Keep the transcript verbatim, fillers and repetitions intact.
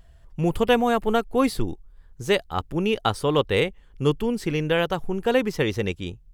মুঠতে মই আপোনাক কৈছো যে আপুনি আচলতে নতুন চিলিণ্ডাৰ এটা সোনকালেই বিচাৰিছে নেকি?